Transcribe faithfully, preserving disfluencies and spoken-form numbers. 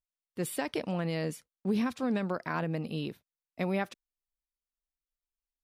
The second one is we have to remember Adam and Eve, and we have to